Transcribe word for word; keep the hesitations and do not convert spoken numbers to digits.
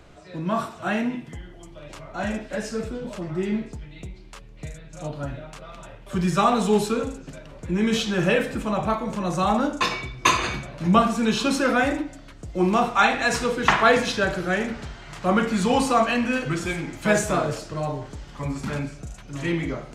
Und mach ein, ein Esslöffel von dem dort rein. Für die Sahnesoße nehme ich eine Hälfte von der Packung von der Sahne, mach das in eine Schüssel rein und mach ein Esslöffel Speisestärke rein, damit die Soße am Ende ein bisschen fester ist. Bravo. Konsistenz, cremiger.